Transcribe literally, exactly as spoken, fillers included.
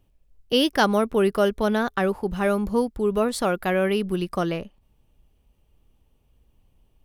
এই কামৰ পৰিকল্পনা আৰু শুভাৰম্ভও পূৰ্বৰ চৰকাৰৰেই বুলি কলে